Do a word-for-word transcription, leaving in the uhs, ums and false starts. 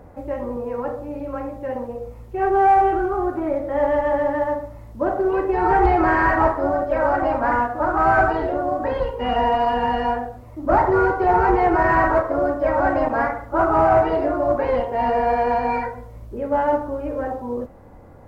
Черні очі мої чорні, чого ви блудите? Бо тут його нема, бо тут його нема, кого ви любите? Бо тут його нема, бо тут його нема, кого ви любите? Іванку, Іванку.